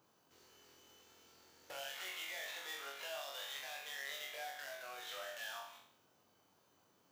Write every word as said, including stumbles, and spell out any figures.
But I think you guys should be able to tell that you're not hearing any background noise right now.